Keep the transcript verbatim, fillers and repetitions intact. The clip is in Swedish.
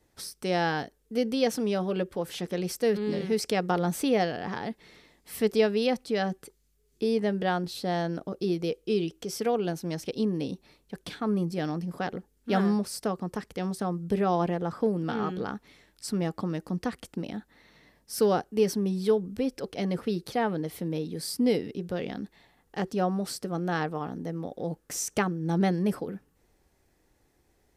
Det, det är det som jag håller på att försöka lista ut mm. nu. Hur ska jag balansera det här? För att jag vet ju att i den branschen och i det yrkesrollen som jag ska in i, jag kan inte göra någonting själv. Jag mm. måste ha kontakt. Jag måste ha en bra relation med mm. alla som jag kommer i kontakt med. Så det som är jobbigt och energikrävande för mig just nu i början, att jag måste vara närvarande och skanna människor.